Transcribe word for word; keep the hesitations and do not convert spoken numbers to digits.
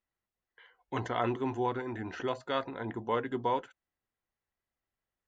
Unter anderem wurde in den Schlossgarten ein Gebäude gebaut.